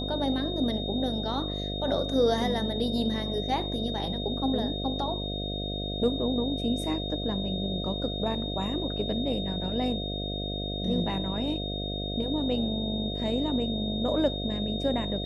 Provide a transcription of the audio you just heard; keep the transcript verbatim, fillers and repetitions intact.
có may mắn thì mình cũng đừng có có đổ thừa hay là mình đi dìm hàng người khác, thì như vậy nó cũng không là không tốt. Đúng đúng đúng, chính xác. Tức là mình đừng có cực đoan quá một cái vấn đề nào đó lên. Như ừ. bà nói ấy, nếu mà mình thấy là mình nỗ lực mà mình chưa đạt được